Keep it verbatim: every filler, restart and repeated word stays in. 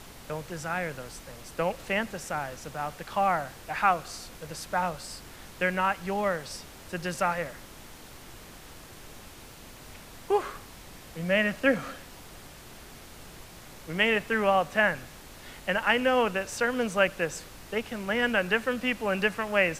Don't desire those things. Don't fantasize about the car, the house, or the spouse. They're not yours to desire. Whew, we made it through. We made it through all ten. And I know that sermons like this, they can land on different people in different ways.